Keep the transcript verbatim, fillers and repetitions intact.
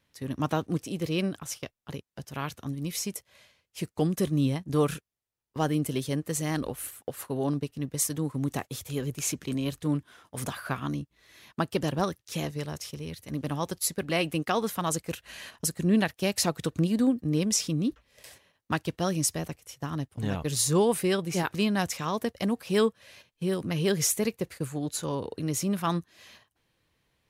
tuurlijk. Maar dat moet iedereen, als je allee, uiteraard aan de N I F zit, je komt er niet hè, door wat intelligent te zijn of, of gewoon een beetje je best te doen. Je moet dat echt heel gedisciplineerd doen of dat gaat niet. Maar ik heb daar wel keiveel uit geleerd. En ik ben nog altijd super blij. Ik denk altijd van, als ik, er, als ik er nu naar kijk, zou ik het opnieuw doen? Nee, misschien niet. Maar ik heb wel geen spijt dat ik het gedaan heb. Omdat ja. ik er zoveel discipline ja. uit gehaald heb. En ook heel, heel, mij heel gesterkt heb gevoeld. Zo, in de zin van...